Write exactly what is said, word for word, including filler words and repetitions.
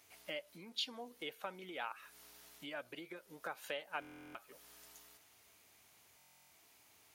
É íntimo e familiar, e abriga um café amável.